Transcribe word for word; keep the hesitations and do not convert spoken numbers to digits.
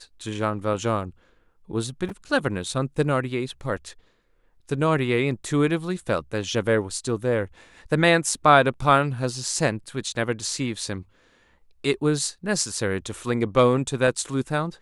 to Jean Valjean was a bit of cleverness on Thénardier's part. Thénardier intuitively felt that Javert was still there. The man spied upon has a scent which never deceives him. It was necessary to fling a bone to that sleuth-hound.